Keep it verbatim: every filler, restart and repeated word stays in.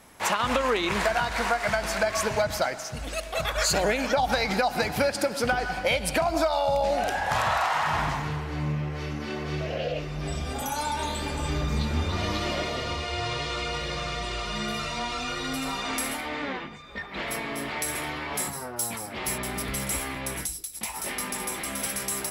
Tambourine. Then I can recommend some excellent websites. Sorry? Nothing, nothing. First up tonight, it's Gonzo!